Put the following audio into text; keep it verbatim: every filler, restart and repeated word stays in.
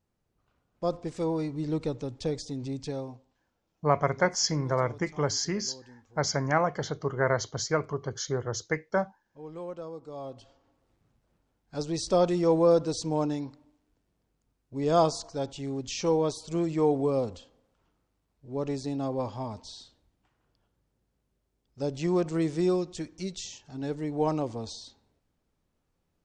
But before we look at the text in detail, l'apartat cinc de l'article sis assenyala que s'atorgarà especial protecció i respecte O Lord our God, as we study your word this morning, we ask that you would show us through your word what is in our hearts, that you would reveal to each and every one of us